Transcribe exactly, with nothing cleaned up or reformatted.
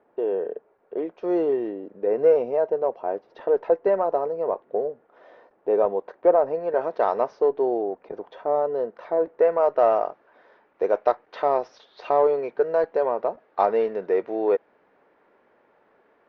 예, 일주일 내내 해야 된다고 봐야지. 차를 탈 때마다 하는 게 맞고, 내가 뭐 특별한 행위를 하지 않았어도 계속 차는 탈 때마다, 내가 딱 차 사용이 끝날 때마다 안에 있는 내부에